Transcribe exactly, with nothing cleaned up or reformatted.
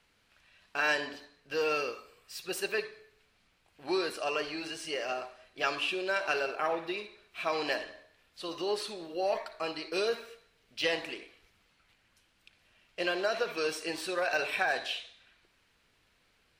And the specific words Allah uses here are Yamshuna al-ardi hawnan. So those who walk on the earth gently. In another verse in Surah Al-Hajj,